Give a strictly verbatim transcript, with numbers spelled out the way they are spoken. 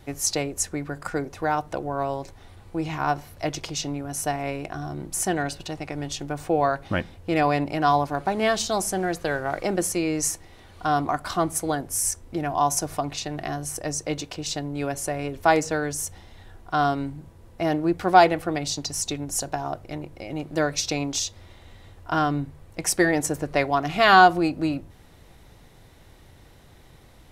United States, we recruit throughout the world. We have Education U S A um, centers, which I think I mentioned before. Right. You know, in, in all of our binational centers, there are our embassies, um, our consulates, you know, also function as, as Education U S A advisors. Um, and we provide information to students about any, any their exchange um, experiences that they want to have. We, we